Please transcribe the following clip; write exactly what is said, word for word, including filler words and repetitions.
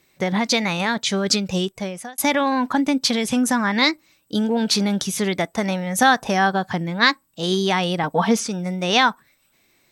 하잖아요. 주어진 데이터에서 새로운 컨텐츠를 생성하는 인공지능 기술을 나타내면서 대화가 가능한 에이아이라고 할 수 있는데요.